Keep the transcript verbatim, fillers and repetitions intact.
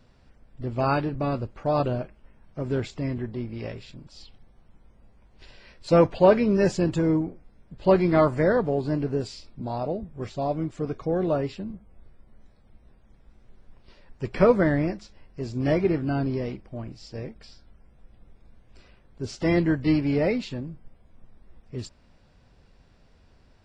divided by the product of their standard deviations. So plugging this into, plugging our variables into this model, we're solving for the correlation. The covariance is negative ninety-eight point six. The standard deviation is